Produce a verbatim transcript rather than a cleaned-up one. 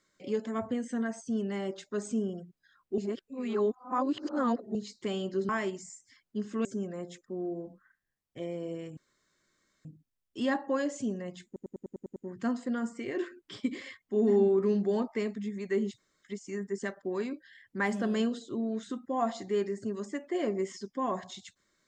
E eu tava pensando assim, né? Tipo assim, o jeito e o qual não que a gente tem dos mais influência, assim, né? Tipo, e apoio assim, né? Tipo, por tanto financeiro, que por um bom tempo de vida a gente precisa desse apoio, mas também Sim. o, o suporte deles, assim, você teve esse suporte?